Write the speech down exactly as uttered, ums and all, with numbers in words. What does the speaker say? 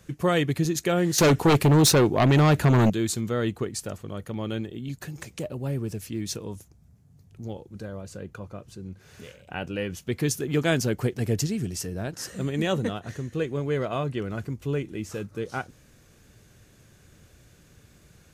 pray because it's going so quick. And also, I mean, I come on and do some very quick stuff when I come on, and you can get away with a few sort of, what dare I say, cock-ups and yeah. ad-libs, because you're going so quick, they go, did he really say that? I mean, the other night, I complete when we were arguing, I completely said the...